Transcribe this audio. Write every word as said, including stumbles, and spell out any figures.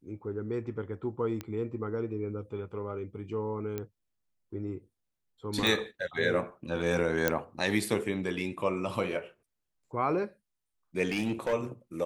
in quegli ambienti, perché tu poi i clienti magari devi andarteli a trovare in prigione, quindi insomma... Sì, è vero, è vero, è vero. Hai visto il film The Lincoln Lawyer? Quale? The Lincoln